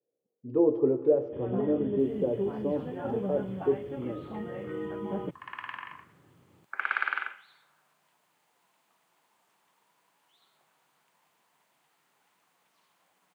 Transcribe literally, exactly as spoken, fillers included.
D'autres le classent comme un homme d'État du centre du rat du populaire.